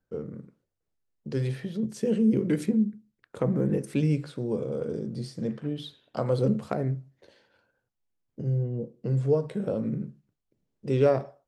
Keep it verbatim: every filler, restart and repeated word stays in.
euh, de diffusion de séries ou de films, comme Netflix ou euh, Disney+, Amazon Prime, on, on voit que euh, déjà,